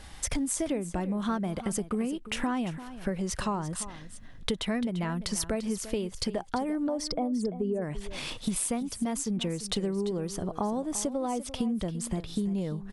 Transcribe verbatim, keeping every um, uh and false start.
It's considered by Muhammad as a great triumph for his cause. Determined now to spread his faith to the uttermost ends of the earth, he sent messengers to the rulers of all the civilized kingdoms that he knew,